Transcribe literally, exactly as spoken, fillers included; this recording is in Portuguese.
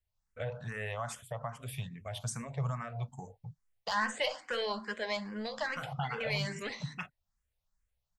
É, é, eu acho que foi a parte do filho. Eu acho que você não quebrou nada do corpo. Acertou, que eu também nunca me quebrei mesmo.